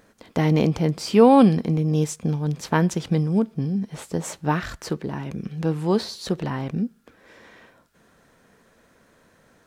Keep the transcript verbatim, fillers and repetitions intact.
Deine Intention in den nächsten rund zwanzig Minuten ist es, wach zu bleiben, bewusst zu bleiben